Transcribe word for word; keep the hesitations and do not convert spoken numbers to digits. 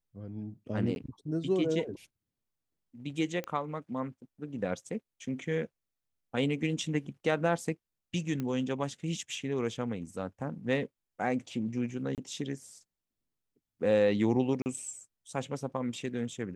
Hani benim Hani için de bir zor, gece evet. bir gece kalmak mantıklı gidersek. Çünkü aynı gün içinde git gel dersek bir gün boyunca başka hiçbir şeyle uğraşamayız zaten ve belki ucu ucuna yetişiriz, e, yoruluruz, saçma sapan bir şeye dönüşebilir.